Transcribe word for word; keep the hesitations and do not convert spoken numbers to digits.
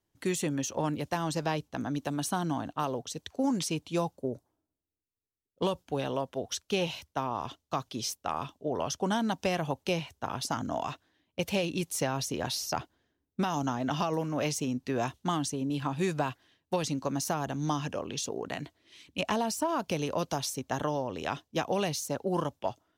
kysymys on, ja tämä on se väittämä, mitä mä sanoin aluksi, että kun sitten joku loppujen lopuksi kehtaa kakistaa ulos, kun Anna Perho kehtaa sanoa, että hei itse asiassa mä oon aina halunnut esiintyä, mä oon siinä ihan hyvä, voisinko mä saada mahdollisuuden, niin älä saakeli ota sitä roolia ja ole se Urpo,